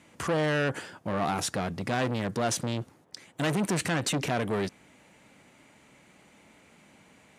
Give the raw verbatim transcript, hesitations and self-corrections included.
prayer, or I'll ask God to guide me or bless me. And I think there's kind of two categories.